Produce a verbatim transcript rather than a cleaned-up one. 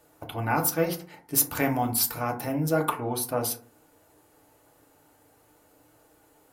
Patronatsrecht des Prämonstratenserklosters